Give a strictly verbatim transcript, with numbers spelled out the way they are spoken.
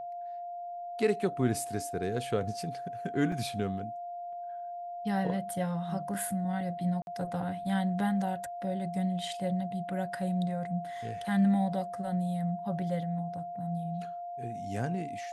Gerek yok böyle streslere ya şu an için. Öyle düşünüyorum ben. Ya O- evet ya haklısın var ya bir noktada. Yani ben de artık böyle gönül işlerine bir bırakayım diyorum. Eh, Kendime odaklanayım, hobilerime odaklanayım. e, yani